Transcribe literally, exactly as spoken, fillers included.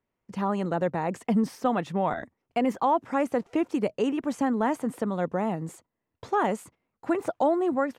Italian leather bags, and so much more. And is all priced at fifty to eighty percent less than similar brands. Plus, Quince only works